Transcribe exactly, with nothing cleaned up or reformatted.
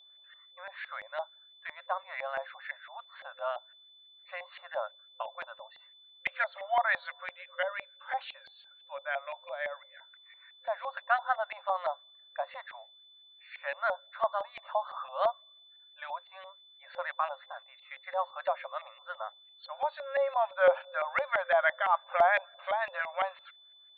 因为水呢，对于当地人来说是如此的珍惜的宝贵的东西。Because water is pretty very precious for that local area. 在如此干旱的地方呢，感谢主，神呢创造了一条河流经以色列巴勒斯坦地区。这条河叫什么名字呢？ So what's the name of the the river that God plan, planned and went